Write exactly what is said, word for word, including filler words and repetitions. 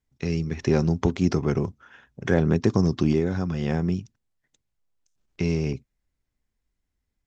eh, investigando un poquito, pero realmente cuando tú llegas a Miami, eh,